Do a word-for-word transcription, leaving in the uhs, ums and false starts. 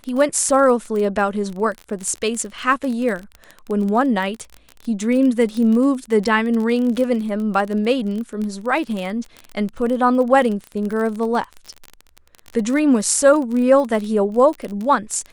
He went sorrowfully about his work for the space of half a year, when one night he dreamed that he moved the diamond ring given him by the maiden from his right hand and put it on the wedding finger of the left. The dream was so real that he awoke at once